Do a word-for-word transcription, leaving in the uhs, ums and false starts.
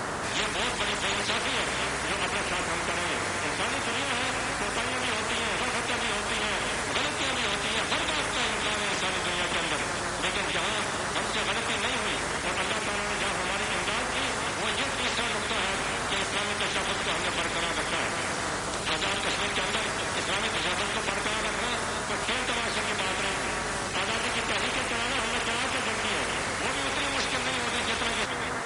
ये बहुत बड़ी फिलोसॉफी है जो अपने साथ हम करें। इंसानी दुनिया है, कोताहियां भी होती हैं, गलतियां भी होती हैं, गलतियां भी होती हैं, हर बात का इंसान है इंसानी दुनिया के अंदर। लेकिन जहाँ हमसे गलती नहीं हुई और अल्लाह ताला ने जहाँ हमारी इमदाद की, वो ये तीसरा नुकता है कि इस्लामी तशद्दुद को हमने बरकरार रखा है। आजाद कश्मीर के अंदर इस्लामी तशद्दुद को बरकरार रखना तो खेल तमाशे की बात नहीं। आजादी की तहरीकें चलाना हमने चला के देखी है, वो भी उतनी मुश्किल नहीं होती जितना कि